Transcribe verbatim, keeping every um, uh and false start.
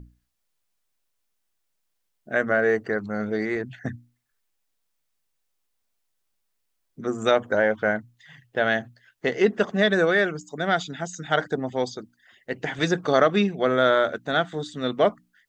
عيب عليك يا ابن الغيين. بالظبط، ايوه فاهم. تمام. هي ايه التقنيه اليدويه اللي بستخدمها عشان احسن حركه المفاصل؟ التحفيز الكهربي ولا التنفس من البطن